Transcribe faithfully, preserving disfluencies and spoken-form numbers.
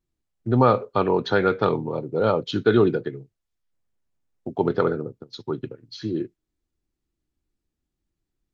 で、まあ、あの、チャイナタウンもあるから、中華料理だけのお米食べなくなったらそこ行けばいいし、